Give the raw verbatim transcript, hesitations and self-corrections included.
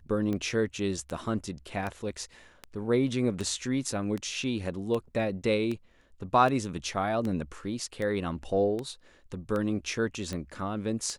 burning churches, the hunted Catholics, the raging of the streets on which she had looked that day, the bodies of a child and the priest carried on poles, the burning churches and convents,